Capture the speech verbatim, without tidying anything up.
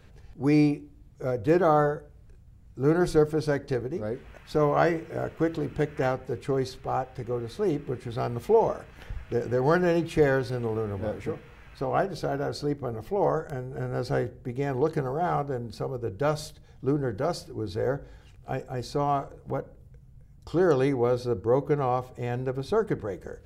We uh, did our lunar surface activity. Right. So I uh, quickly picked out the choice spot to go to sleep, which was on the floor. There, there weren't any chairs in the lunar module. Yeah, sure. So I decided I'd sleep on the floor, and, and as I began looking around and some of the dust, lunar dust that was there, I, I saw what clearly was the broken off end of a circuit breaker.